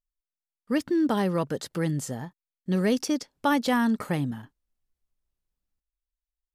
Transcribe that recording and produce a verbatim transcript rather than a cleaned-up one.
Written by Robert Brinzer, narrated by Jan Kramer.